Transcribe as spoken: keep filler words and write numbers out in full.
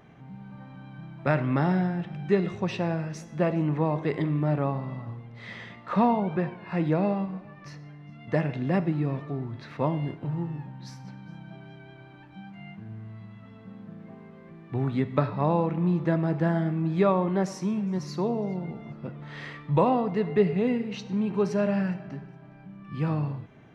بر مرگ دل خوش است در این واقعه مرا، کآب حیات در لب یاقوت فام اوست. بوی بهار می دمدم یا نسیم صبح، باد بهشت می گذرد یا